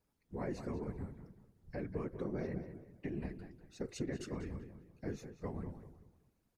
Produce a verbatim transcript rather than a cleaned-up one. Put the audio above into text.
Vice Governor Alberto Van Tillich succeeded Scoggin as governor.